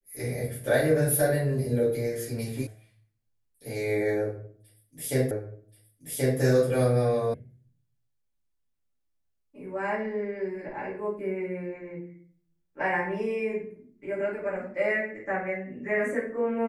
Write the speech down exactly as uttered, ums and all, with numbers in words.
Es extraño pensar en, en lo que significa eh, gente, gente de otro. Igual algo que para mí, yo creo que para usted también debe ser como